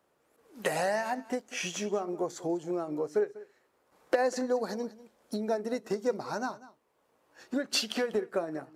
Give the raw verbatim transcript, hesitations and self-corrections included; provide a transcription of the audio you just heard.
내한테 귀중한 것, 소중한 것을 뺏으려고 하는 인간들이 되게 많아. 이걸 지켜야 될 거 아니야.